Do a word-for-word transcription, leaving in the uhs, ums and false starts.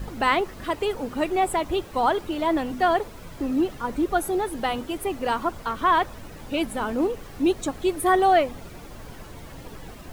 Bank खाते उघडण्यासाठी call केल्यानंतर तुम्ही आधीपासूनच बँकेचे ग्राहक आहात हे जाणून मी चकित झालोय.